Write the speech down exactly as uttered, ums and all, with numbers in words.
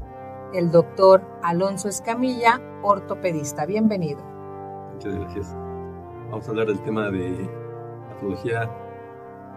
el doctor Alonso Escamilla, ortopedista. Bienvenido. Muchas gracias. Vamos a hablar del tema de patología